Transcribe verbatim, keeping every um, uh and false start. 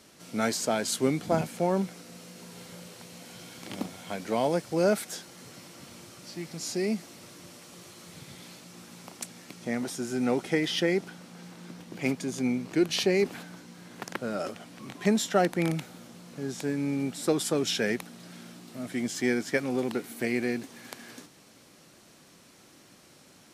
Nice size swim platform. Uh, hydraulic lift, so you can see. Canvas is in okay shape. Paint is in good shape. Uh, pinstriping is in so-so shape. I don't know if you can see it, it's getting a little bit faded.